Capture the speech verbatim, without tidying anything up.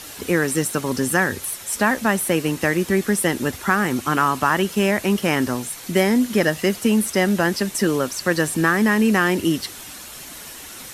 Irresistible desserts. Start by saving thirty-three percent with Prime on all body care and candles. Then get a fifteen stem bunch of tulips for just nine ninety-nine each.